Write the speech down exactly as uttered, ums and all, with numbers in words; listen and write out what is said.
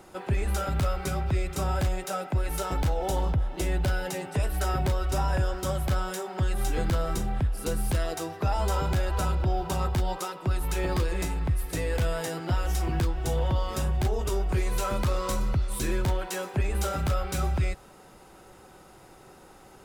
Признаком любви твоей так высоко не долететь с тобой вдвоем, но знаю мысленно засяду в голове так глубоко, как выстрелы, стирая нашу любовь. Буду призраком, сегодня признаком любви.